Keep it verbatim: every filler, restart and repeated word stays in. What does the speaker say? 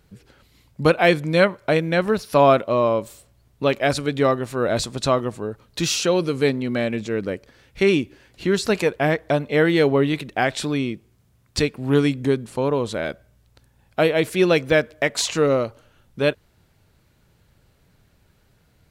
But I've never, I never thought of, like, as a videographer, as a photographer, to show the venue manager, like, hey, here's like an an area where you could actually take really good photos at. I, I feel like that extra, that